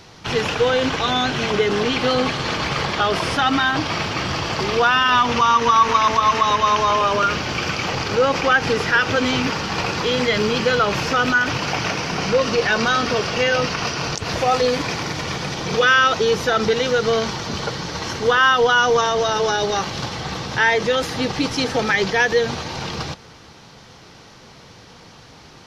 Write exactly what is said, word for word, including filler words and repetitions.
This is going on in the middle of summer. Wow, wow, wow, wow, wow, wow, wow, wow, wow. Look what is happening in the middle of summer. Look the amount of hail falling. Wow, it's unbelievable. Wow, wow, wow, wow, wow, wow. I just feel pity for my garden.